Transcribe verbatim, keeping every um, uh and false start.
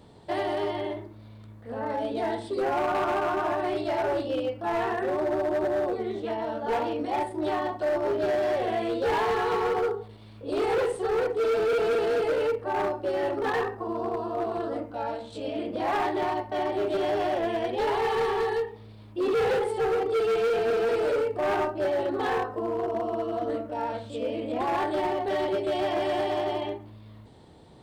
Каяшья поружья, во имя снятурея, и судика первокулка, щадяля перверя, и судика первокулка, щадяля перверя.